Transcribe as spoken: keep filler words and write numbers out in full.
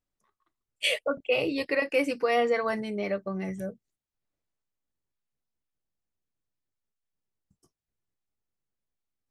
Ok, yo creo que sí puedes hacer buen dinero con eso.